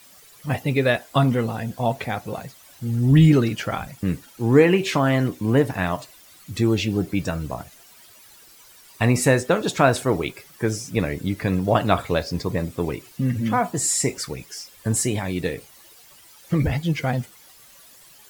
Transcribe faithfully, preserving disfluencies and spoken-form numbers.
I think of that underline, all capitalized. Really try. Hmm. Really try and live out, do as you would be done by. And he says, don't just try this for a week, because, you know, you can white knuckle it until the end of the week. Mm-hmm. Try it for six weeks and see how you do. Imagine trying